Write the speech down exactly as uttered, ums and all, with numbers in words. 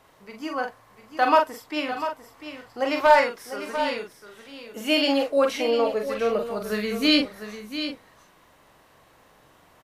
Победила. Томаты спеют, томаты спеют, наливаются, наливаются, зреют. Зелени очень Зелени много, зеленых вот завези. Вот завези.